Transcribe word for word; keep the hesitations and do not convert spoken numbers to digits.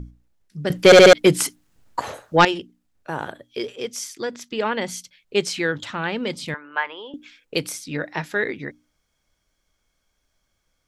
but then it's quite, uh, it, it's, let's be honest, it's your time, it's your money, it's your effort, your